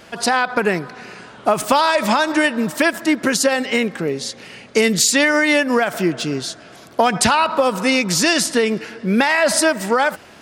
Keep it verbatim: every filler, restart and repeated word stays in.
What's happening? A five hundred fifty percent increase in Syrian refugees on top of the existing massive refugees.